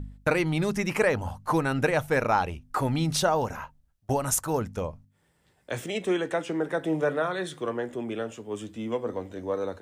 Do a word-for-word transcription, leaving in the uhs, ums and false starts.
Tre minuti di Cremo con Andrea Ferrari. Comincia ora. Buon ascolto. È finito il calciomercato invernale, sicuramente un bilancio positivo per quanto riguarda la